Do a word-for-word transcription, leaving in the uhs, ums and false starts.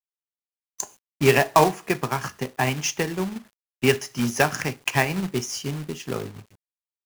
Ihre aufgebrachte Einstellung wird die Sache kein bisschen beschleunigen.